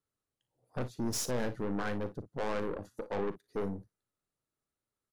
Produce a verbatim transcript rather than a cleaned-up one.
What he said reminded the boy of the old king.